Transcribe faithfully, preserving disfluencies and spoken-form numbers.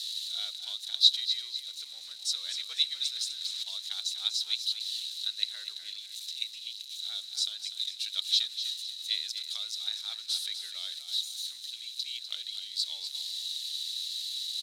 uh, podcast studio at the moment. So anybody who was listening to the podcast last week and they heard a really tinny um, sounding introduction, it is because I haven't figured out completely how to use all of